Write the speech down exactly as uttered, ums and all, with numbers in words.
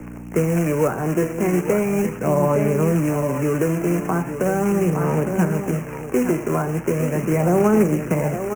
then you will understand things, or you know you you learn things faster, you know, that kind of thing. This is one thing. And the other one is that